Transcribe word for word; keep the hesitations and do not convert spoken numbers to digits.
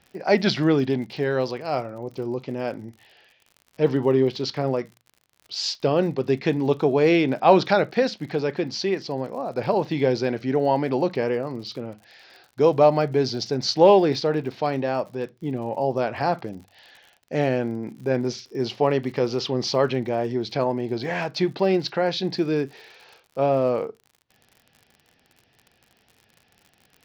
I just really didn't care. I was like, I don't know what they're looking at. And everybody was just kind of like stunned, but they couldn't look away. And I was kind of pissed because I couldn't see it. So I'm like, well, the hell with you guys then. If you don't want me to look at it, I'm just going to go about my business. Then slowly I started to find out that, you know, all that happened. And then this is funny because this one sergeant guy, he was telling me, he goes, yeah, two planes crashed into the, uh,